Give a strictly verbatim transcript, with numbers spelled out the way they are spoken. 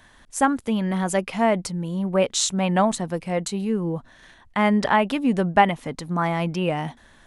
Something has occurred to me which may not have occurred to you, and I give you the benefit of my idea.